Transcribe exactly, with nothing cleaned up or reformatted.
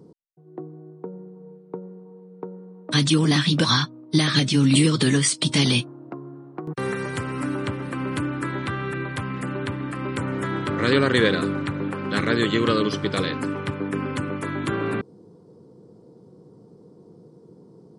Radio Laribra, la radio Lure de l'Hospitalet. Radio La Ribera, la ràdio lliure de l'Hospitalet.